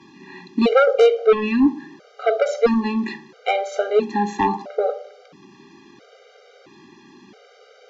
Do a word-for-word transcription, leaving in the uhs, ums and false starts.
Level eight venue, Compass Wing Link, and Seletar South Port.